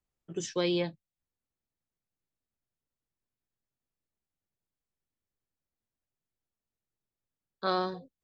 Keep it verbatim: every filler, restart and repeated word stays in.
برضه شوية. اه